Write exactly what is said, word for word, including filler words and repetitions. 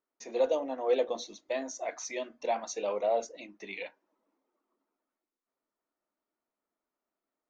Se trata de una novela con suspense, acción, tramas elaboradas e intriga.